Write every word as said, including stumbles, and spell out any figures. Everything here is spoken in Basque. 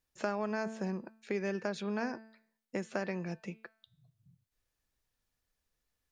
ezaguna zen fideltasuna ezarengatik.